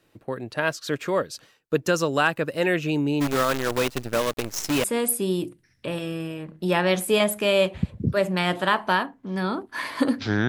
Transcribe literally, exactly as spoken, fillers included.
important tasks or chores. But does a lack of energy mean you're on your way to developing C S? Sí, eh, y a ver si es que pues me atrapa, ¿no? Mm-hmm.